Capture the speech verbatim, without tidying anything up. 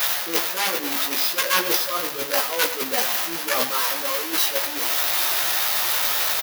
بهتری که شعرشان به لحاظ لفظی یا معنایی صحیح